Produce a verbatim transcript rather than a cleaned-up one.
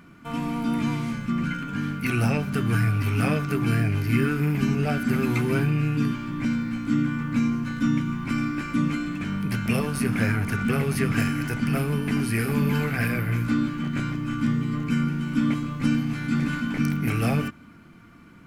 You love the wind, you love the wind, you love the wind that blows your hair, that blows your hair, that blows your hair. You love